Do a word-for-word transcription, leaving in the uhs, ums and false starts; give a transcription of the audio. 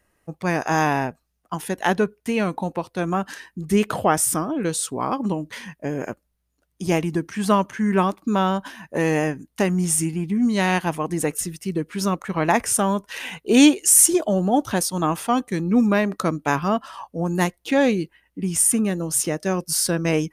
On peut a en fait, adopter un comportement décroissant le soir, donc heu, y aller de plus en plus lentement, heu, tamiser les lumières, avoir des activités de plus en plus relaxantes et si on montre à son enfant que nous-mêmes comme parents, on accueille les signes annonciateurs du sommeil,